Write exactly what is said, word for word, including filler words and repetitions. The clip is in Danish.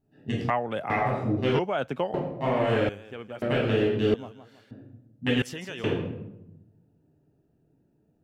en travle arbejde. Jeg håber, at det går, og øh, jeg vil i hvert fald glæde mig. Men jeg tænker jo,